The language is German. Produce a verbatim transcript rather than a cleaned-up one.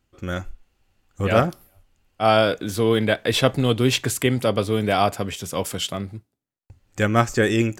mehr. Oder? Ja. Äh, so in der, ich habe nur durchgeskimmt, aber so in der Art habe ich das auch verstanden. Der macht ja irgend,